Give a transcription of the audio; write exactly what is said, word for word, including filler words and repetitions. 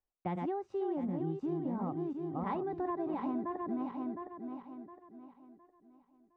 ラジオ シーエムにじゅうびょうタイムトラベル編。